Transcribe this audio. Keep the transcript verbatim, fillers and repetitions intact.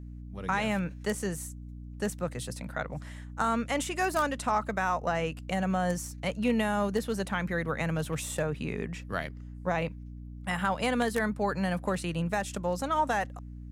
What a I gift. am, this is, this book is just incredible. Um, and she goes on to talk about, like, enemas. You know, this was a time period where enemas were so huge. Right. Right. And how enemas are important, and, of course, eating vegetables and all that